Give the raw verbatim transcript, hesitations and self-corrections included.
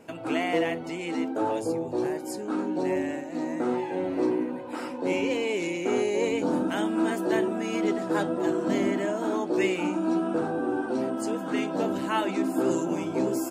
I'm glad I did it, cause you had to learn. Hey, I must admit it hurt a little bit to think of how you feel when you